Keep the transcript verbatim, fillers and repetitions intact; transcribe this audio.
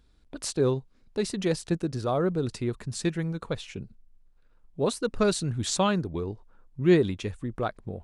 But still, they suggested the desirability of considering the question: was the person who signed the will really Geoffrey Blackmore?